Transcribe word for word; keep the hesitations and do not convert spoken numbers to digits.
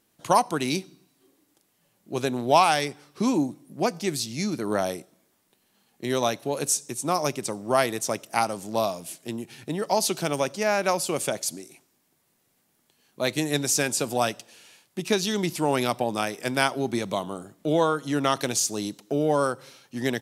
property. Well, then why, who, what gives you the right? And you're like, well, it's it's not like it's a right, it's like out of love. And, you, and you're also kind of like, yeah, it also affects me. Like in, in the sense of like, because you're going to be throwing up all night and that will be a bummer. Or you're not going to sleep. Or you're going to